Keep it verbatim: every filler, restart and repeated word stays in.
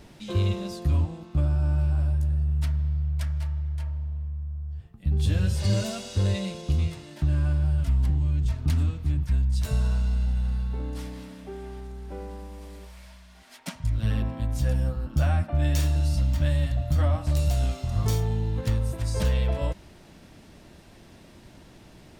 Years go by in just a blinking eye. Would you look at the time? Let me tell it like this: a man crosses the road. It's the same old.